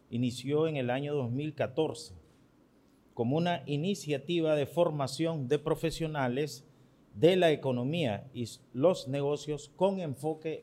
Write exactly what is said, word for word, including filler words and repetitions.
inició en el año dos mil catorce como una iniciativa de formación de profesionales de la economía y los negocios con enfoque